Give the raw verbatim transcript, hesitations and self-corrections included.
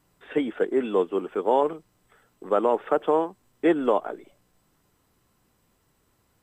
سیف الا ذوالفقار ولا فتا الا علی.